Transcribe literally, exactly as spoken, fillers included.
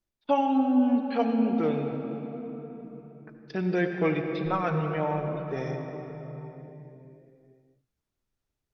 성평등, 젠더 이퀄리티나 아니면 이제